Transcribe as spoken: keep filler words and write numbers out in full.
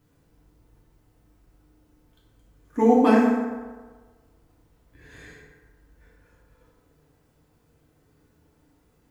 รู้ไหม